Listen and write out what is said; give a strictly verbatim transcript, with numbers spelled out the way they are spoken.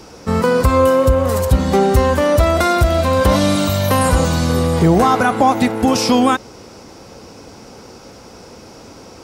Eu abro a porta e puxo a...